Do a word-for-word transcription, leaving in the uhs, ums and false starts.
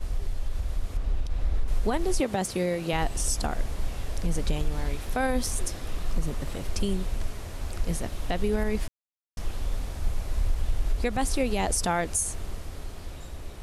When does your best year yet start? Is it January first? Is it the fifteenth? Is it February first? Your best year yet starts